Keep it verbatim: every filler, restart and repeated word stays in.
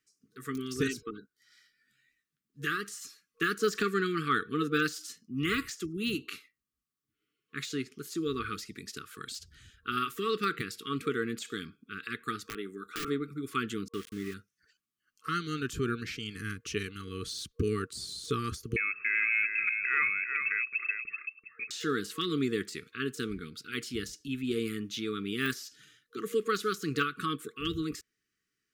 from all Same. this, but that's that's us covering Owen Hart, one of the best. Next week, actually, let's do all the housekeeping stuff first. Uh, follow the podcast on Twitter and Instagram uh, at Crossbody of Work. Javi, where can people find you on social media? I'm on the Twitter machine at J M L O Sports. Sauce the boy. Sure is. Follow me there too. At It's Evan Gomes. I T S E V A N G O M E S. Go to full press wrestling dot com for all the links